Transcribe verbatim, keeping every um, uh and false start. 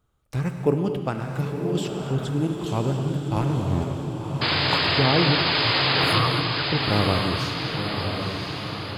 ترک کورمُت پناہ گاہ اوس کھوژوٕنٮ۪ن خوابن ہُند عالم ہیوٗ، اکھ جاے ییتہِ تراوان ٲسۍ۔